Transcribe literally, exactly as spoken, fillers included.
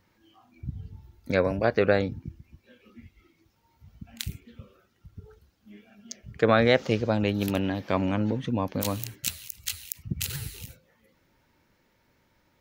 Nhờ quảng bá từ đây. Cái máy ghép thì các bạn đi nhìn mình còng anh bốn số một các bạn.